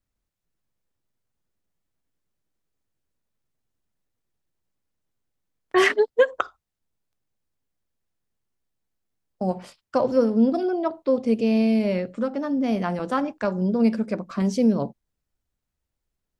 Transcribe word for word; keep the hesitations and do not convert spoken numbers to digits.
어, 그러니까 우선 운동 능력도 되게 부럽긴 한데 난 여자니까 운동에 그렇게 막 관심은 없.